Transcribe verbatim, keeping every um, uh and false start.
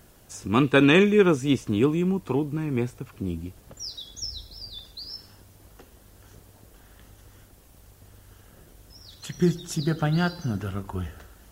Монтанелли разъяснил ему трудное место в книге. Теперь тебе понятно, дорогой?